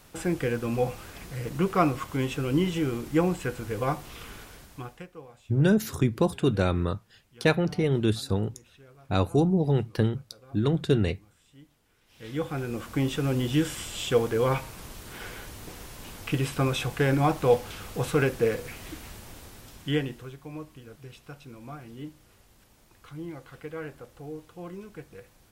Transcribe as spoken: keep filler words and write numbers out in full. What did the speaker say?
ませんけれども、ルカの福音書のにじゅうよん節では、neuf rue Porte-aux-Dames, quarante et un deux cents, à Romorantin, Lantenay. ヨハネの福音書のにじゅっ章では、キリストの処刑の後、恐れて家に閉じこもっていた弟子たちの前に鍵がかけられた戸を通り抜けて